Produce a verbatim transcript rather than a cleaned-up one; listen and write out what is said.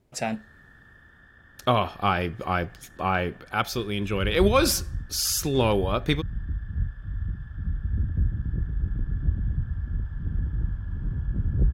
ten. Oh, I I I absolutely enjoyed it. It was slower. People